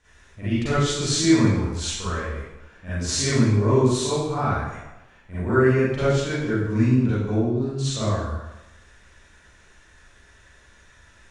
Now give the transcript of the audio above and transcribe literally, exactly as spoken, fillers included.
And he touched the ceiling with the spray, and the ceiling rose so high, and where he had touched it there gleamed a golden star.